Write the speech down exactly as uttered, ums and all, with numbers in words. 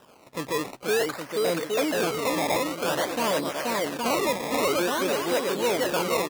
and